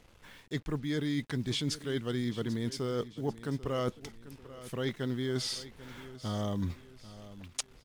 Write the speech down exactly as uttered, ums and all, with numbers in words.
Ek probeer die conditions kry wat die wat die mense oop kan praat, vry kan wees. Um,